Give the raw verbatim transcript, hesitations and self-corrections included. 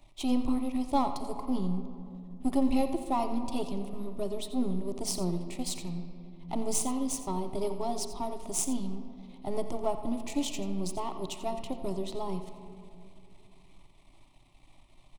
She imparted her thought to the queen, who compared the fragment taken from her brother's wound with the sword of Tristram, and was satisfied that it was part of the same, and that the weapon of Tristram was that which reft her brother's life.